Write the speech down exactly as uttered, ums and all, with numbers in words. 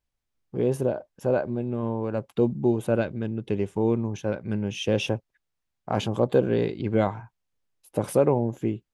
ويسرق، سرق منه لابتوب وسرق منه تليفون وسرق منه الشاشة عشان خاطر يبيعها، استخسرهم فيه.